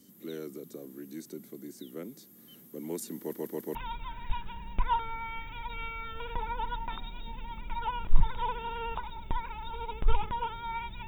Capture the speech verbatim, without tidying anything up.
players that have registered for this event, but most important.